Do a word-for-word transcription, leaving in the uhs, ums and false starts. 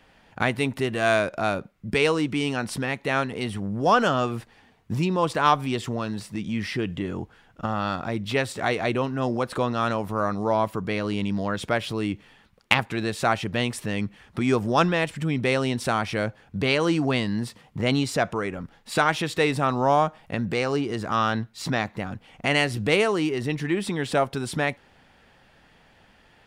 I think that uh, uh, Bayley being on SmackDown is one of the most obvious ones that you should do. Uh, I just, I, I don't know what's going on over on Raw for Bayley anymore, especially after this Sasha Banks thing. But you have one match between Bayley and Sasha. Bayley wins, then you separate them. Sasha stays on Raw, and Bayley is on SmackDown. And as Bayley is introducing herself to the Smack...